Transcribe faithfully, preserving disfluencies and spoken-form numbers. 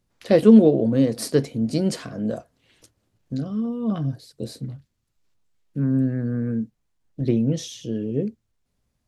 在中国我们也吃的挺经常的。那是个什么？嗯，零食。